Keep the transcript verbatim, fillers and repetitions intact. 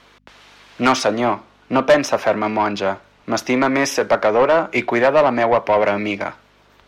No, senyor, no pense fer-me monja. M'estima més ser pecadora i cuidar de la meua pobra amiga.